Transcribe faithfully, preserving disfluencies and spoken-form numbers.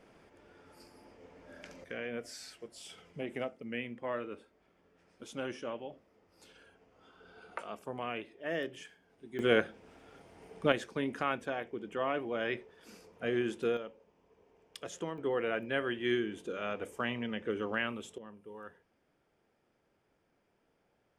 Okay, that's what's making up the main part of the, the snow shovel. Uh, for my edge, to give it a nice clean contact with the driveway, I used a, a storm door that I'd never used, uh, the framing that goes around the storm door.